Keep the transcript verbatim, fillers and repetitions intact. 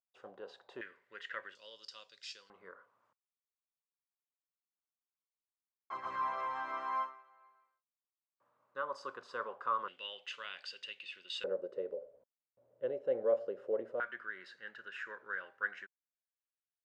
from Disc two, which covers all of the topics shown here. Now let's look at several common ball tracks that take you through the center of the table. Anything roughly forty-five degrees into the short rail brings you